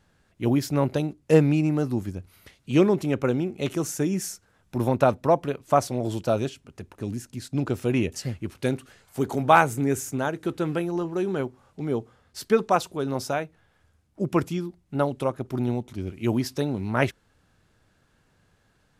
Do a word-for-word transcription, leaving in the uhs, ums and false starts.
Eu isso não tenho a mínima dúvida. E eu não tinha para mim é que ele saísse por vontade própria, faça um resultado deste, até porque ele disse que isso nunca faria. Sim. E, portanto, foi com base nesse cenário que eu também elaborei o meu. O meu. Se Pedro Passos Coelho não sai, o partido não o troca por nenhum outro líder. Eu isso tenho mais...